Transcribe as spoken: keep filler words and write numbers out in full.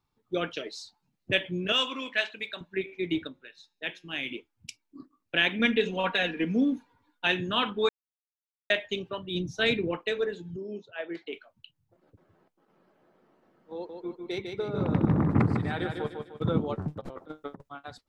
your choice. That nerve root has to be completely decompressed. That's my idea. Fragment is what I'll remove. I'll not go that thing from the inside. Whatever is loose, I will take out. So to take the scenario for, for the what Doctor has